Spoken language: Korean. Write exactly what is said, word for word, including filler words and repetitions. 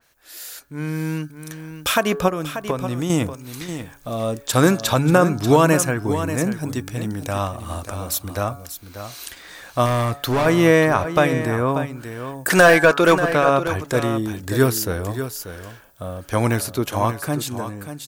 음, 팔이팔오 번님이 어, 저는 전남 무안에 살고 있는 현디 팬입니다. 아, 반갑습니다. 아, 두 아이의 아빠인데요. 큰아이가 또래보다 발달이 느렸어요. 어, 병원에서도 정확한 진단을